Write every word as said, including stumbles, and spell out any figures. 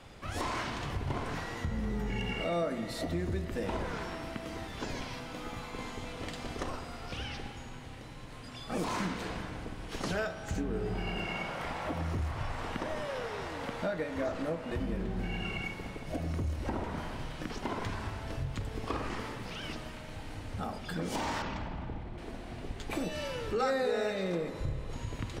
Oh, you stupid thing. Oh, shoot. Ah, too early. Okay, got it. Nope, didn't get it. Oh, cool. Cool. Yay!